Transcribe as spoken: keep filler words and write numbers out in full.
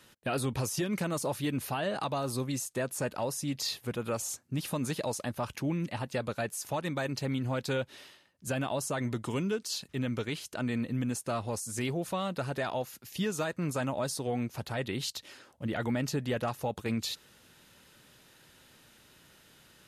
Ja, also passieren kann das auf jeden Fall, aber so wie es derzeit aussieht, wird er das nicht von sich aus einfach tun. Er hat ja bereits vor den beiden Terminen heute seine Aussagen begründet in einem Bericht an den Innenminister Horst Seehofer. Da hat er auf vier Seiten seine Äußerungen verteidigt und die Argumente, die er da vorbringt,